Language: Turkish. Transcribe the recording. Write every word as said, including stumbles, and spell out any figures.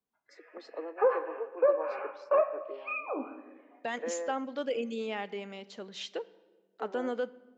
Çıkmış Adana kebabı burada başka bir şey tabii yani. Ben ee, İstanbul'da da en iyi yerde yemeye çalıştım. Adana'da